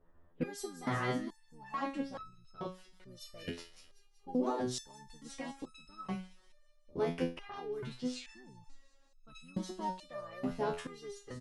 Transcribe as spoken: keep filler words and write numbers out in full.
There was a man who had resigned himself to his fate, who was going to the scaffold to die. Like a coward, it is true, but he was about to die without resistance.